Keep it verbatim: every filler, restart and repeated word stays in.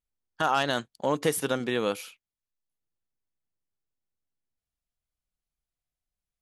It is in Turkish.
Ha aynen. Onu test eden biri var.